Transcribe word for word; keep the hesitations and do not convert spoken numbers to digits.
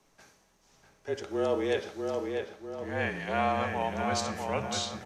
Patrick, where are we at? Where are we at? Where are we at? Okay, uh, well, on the western front.